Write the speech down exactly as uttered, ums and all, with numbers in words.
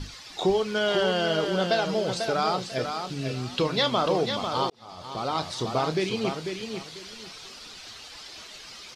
con, con una bella mostra, una bella mostra eh, eh, torniamo a Roma, a Palazzo Barberini, Barberini